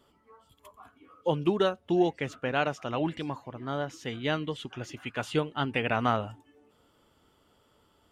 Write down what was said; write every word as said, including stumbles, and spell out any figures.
Honduras tuvo que esperar hasta la última jornada sellando su clasificación ante Granada.